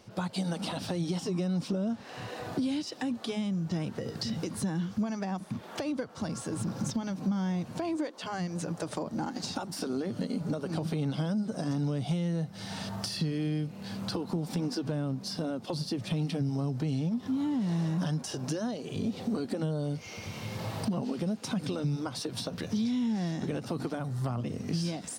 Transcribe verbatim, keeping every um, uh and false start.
Back in the cafe yet again, Fleur? Yet again, David. It's uh, one of our favourite places. It's one of my favourite times of the fortnight. Absolutely. Another mm. coffee in hand, and we're here to talk all things about uh, positive change and well-being. Yeah. And today we're going to... Well, we're going to tackle a massive subject. Yeah. We're going to talk about values. Yes.